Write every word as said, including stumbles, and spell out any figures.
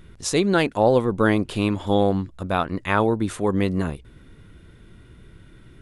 The same night, Oliver Brand came home about an hour before midnight.